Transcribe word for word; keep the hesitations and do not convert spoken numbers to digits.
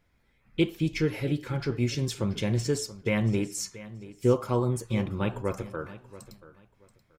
It featured heavy contributions from Genesis bandmates Phil Collins and Mike Rutherford.